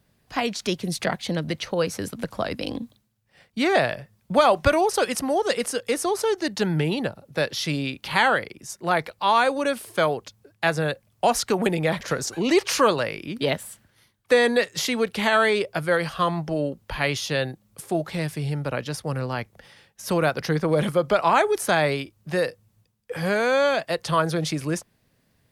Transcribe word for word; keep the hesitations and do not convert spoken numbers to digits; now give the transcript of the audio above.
page deconstruction of the choices of the clothing. Yeah. Well, but also it's more that it's it's also the demeanor that she carries. Like, I would have felt as an Oscar-winning actress, literally, yes, then she would carry a very humble, patient, full care for him, but I just want to like sort out the truth or whatever. But I would say that her at times when she's listening